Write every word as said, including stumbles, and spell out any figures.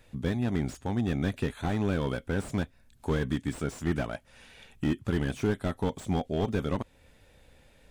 Benjamin spominje neke Heinleove pesme koje bi ti se svidele i primjećuje kako smo ovdje vjerovatno